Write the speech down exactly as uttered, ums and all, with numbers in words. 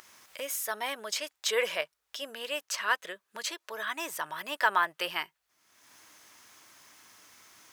इस समय मुझे चिढ़ है कि मेरे छात्र मुझे पुराने जमाने का मानते हैं।